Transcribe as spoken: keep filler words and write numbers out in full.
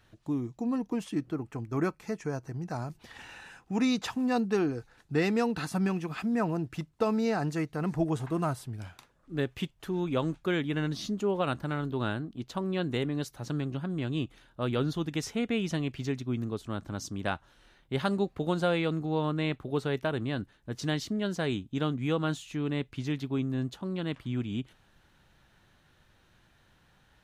그 꿈을 꿀 수 있도록 좀 노력해 줘야 됩니다. 우리 청년들 네 명, 다섯 명 중 한 명은 빚더미에 앉아있다는 보고서도 나왔습니다. 네, 비투 영끌이라는 신조어가 나타나는 동안 이 청년 네 명에서 다섯 명 중 한 명이 연소득의 세 배 이상의 빚을 지고 있는 것으로 나타났습니다. 이 한국보건사회연구원의 보고서에 따르면 지난 십 년 사이 이런 위험한 수준의 빚을 지고 있는 청년의 비율이